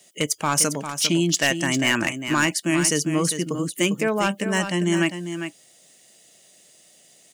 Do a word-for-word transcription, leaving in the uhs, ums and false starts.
it's possible, it's possible to change that change dynamic. That dynamic. My experience My is most people who think they're locked in that dynamic, dynamic